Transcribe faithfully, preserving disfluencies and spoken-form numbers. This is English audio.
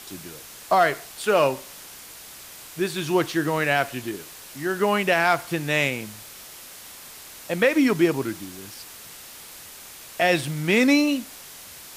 to do it. All right, so this is what you're going to have to do. You're going to have to name, and maybe you'll be able to do this, as many